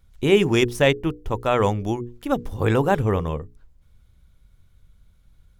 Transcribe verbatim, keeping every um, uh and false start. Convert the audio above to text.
এই ৱেবছাইটটোত থকা ৰংবোৰ কিবা ভয়লগা ধৰণৰ।